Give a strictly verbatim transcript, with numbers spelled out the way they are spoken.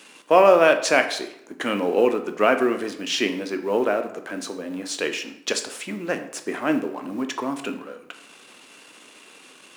"Follow that taxi," the colonel ordered the driver of his machine as it rolled out of the Pennsylvania station, just a few lengths behind the one in which Grafton rode.